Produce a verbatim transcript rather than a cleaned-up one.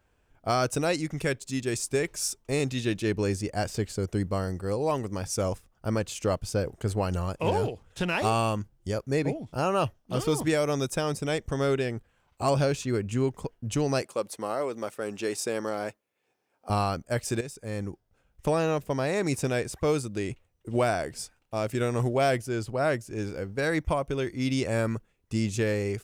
Uh, tonight you can catch D J Sticks and D J Jay Blazy at six oh three Bar and Grill, along with myself. I might just drop a set because why not? You oh, know? Tonight? Um, yep, maybe. Oh. I don't know. I'm oh. supposed to be out on the town tonight promoting I'll House You at Jewel Cl- Jewel Nightclub tomorrow with my friend Jay Samurai, um, Exodus, and flying up from Miami tonight, supposedly, Wags. Uh, if you don't know who Wags is, Wags is a very popular E D M D J